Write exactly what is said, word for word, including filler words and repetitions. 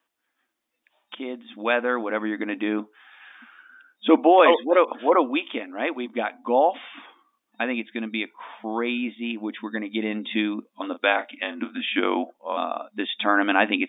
kids, weather, whatever you're going to do. So, boys, oh. what a what a weekend, right? We've got golf. I think it's going to be a crazy, which we're going to get into on the back end of the show, uh, this tournament. I think it's